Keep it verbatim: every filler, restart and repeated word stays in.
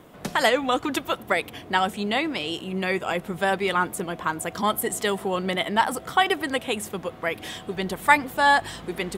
Hello and welcome to Book Break. Now if you know me, you know that I have proverbial ants in my pants. I can't sit still for one minute, and that has kind of been the case for Book Break. We've been to Frankfurt, we've been to